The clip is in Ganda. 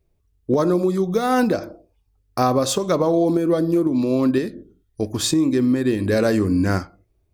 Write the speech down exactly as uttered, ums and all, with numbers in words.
Wano mu Uganda abasoga bawoomerwa nnyo lumonde okusinga emmere endala yonna.